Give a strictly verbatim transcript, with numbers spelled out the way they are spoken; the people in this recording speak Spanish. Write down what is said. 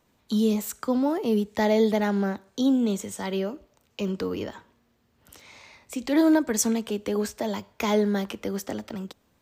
y es cómo evitar el drama innecesario en tu vida. Si tú eres una persona que te gusta la calma, que te gusta la tranquilidad,